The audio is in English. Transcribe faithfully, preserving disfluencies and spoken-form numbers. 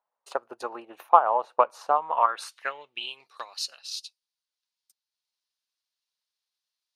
of the deleted files, but some are still being processed.